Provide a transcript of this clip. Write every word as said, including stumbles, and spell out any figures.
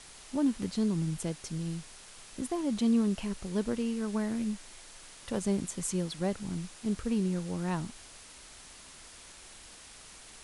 One of the gentlemen said to me, "Is that a genuine cap of liberty you're wearing?" 'Twas Aunt Cecile's red one, and pretty near wore out.